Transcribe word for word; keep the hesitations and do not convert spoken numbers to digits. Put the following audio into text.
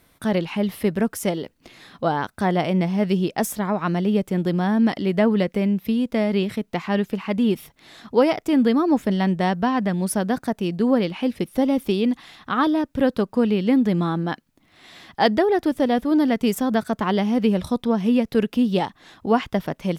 قار الحلف في بروكسل، وقال إن هذه أسرع عملية انضمام لدولة في تاريخ التحالف الحديث، ويأتي انضمام فنلندا بعد مصادقة دول الحلف الثلاثين على بروتوكول الانضمام. الدولة الثلاثون التي صادقت على هذه الخطوة هي تركيا، واحتفت